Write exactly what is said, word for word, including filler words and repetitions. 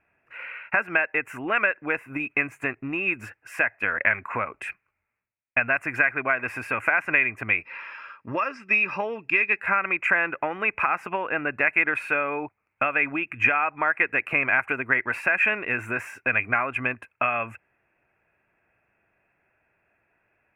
has met its limit with the instant needs sector, end quote. And that's exactly why this is so fascinating to me. Was the whole gig economy trend only possible in the decade or so of a weak job market that came after the Great Recession? Is this an acknowledgement of